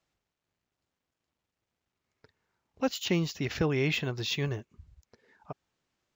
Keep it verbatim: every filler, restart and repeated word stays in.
Let's change the affiliation of this unit.